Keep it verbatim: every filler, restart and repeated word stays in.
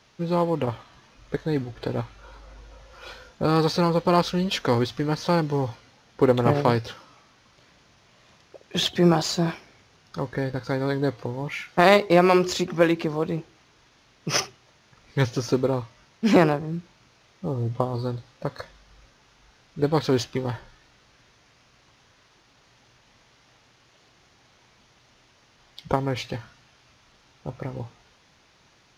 Závoda. Pěkný buk teda. E, zase nám zapadá sluníčko, vyspíme se nebo půjdeme okay. na fight? Vyspíme se. OK, tak tady někde polož. Hej, já mám tři veliké vody. Jak jsi to sebral? Já nevím. No, blázen. Tak. Kde pak se vyspíme? Tam ještě. Napravo.